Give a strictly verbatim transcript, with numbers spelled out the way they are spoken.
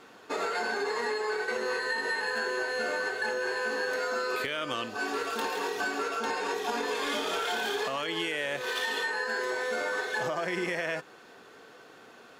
Come on. Oh yeah. Oh yeah.